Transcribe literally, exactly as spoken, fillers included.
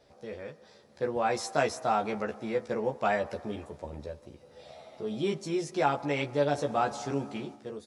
है, फिर वो आहिस्ता आहिस्ता आगे बढ़ती है, फिर वो पाया तकमील को पहुंच जाती है। तो ये चीज़ कि आपने एक जगह से बात शुरू की, फिर उस